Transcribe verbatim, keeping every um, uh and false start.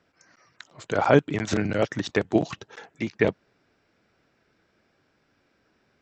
Auf der Halbinsel nördlich der Bucht liegt der